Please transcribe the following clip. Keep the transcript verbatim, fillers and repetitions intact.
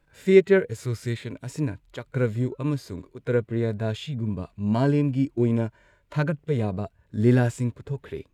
Theatre association ꯑꯁꯤꯅ ꯆꯀ꯭ꯔꯚ꯭ꯌꯨꯍ ꯑꯃꯁꯨꯡ ꯎꯠꯇꯔꯄ꯭ꯔꯤꯌꯗꯁꯤꯒꯨꯝꯕ ꯃꯥꯂꯦꯝꯒꯤ ꯑꯣꯏꯅ ꯊꯥꯒꯠꯄ ꯌꯥꯕ ꯂꯤꯂꯥꯁꯤꯡ ꯄꯨꯊꯣꯛꯈ꯭ꯔꯦ꯫